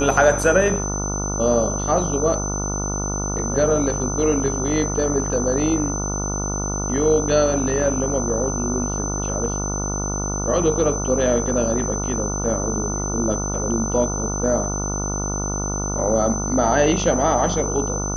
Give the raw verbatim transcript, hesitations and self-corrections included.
كل حاجة اتسرقت. اه حظه بقى. الجارة اللي في الدور اللي فوقيه بتعمل تمارين يوجا، اللي هي اللي هما بيقعدوا يقولوا في مش عارف، بيقعدوا كده بطريقة كده غريبة كده وبتاع، يقعدوا يقول لك تمارين طاقة وبتاع. هو معاه عيشة معاه عشر قطط.